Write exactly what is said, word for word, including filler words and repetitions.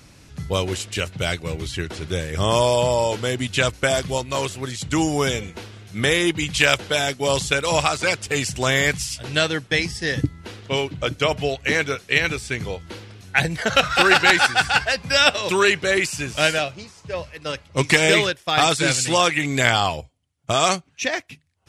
Well, I wish Jeff Bagwell was here today. Oh, maybe Jeff Bagwell knows what he's doing. Maybe Jeff Bagwell said, oh, how's that taste, Lance? Another base hit. Oh, a double and a and a single. I know. Three bases. I know. Three bases. I know. He's still, look, he's okay. still at five seventy. How's he slugging now? Huh? Check.